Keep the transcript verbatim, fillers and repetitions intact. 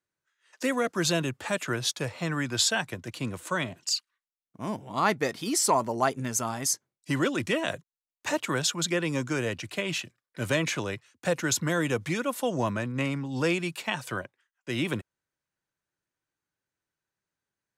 They represented Petrus to Henry the Second, the King of France. Oh, I bet he saw the light in his eyes. He really did. Petrus was getting a good education. Eventually, Petrus married a beautiful woman named Lady Catherine. They even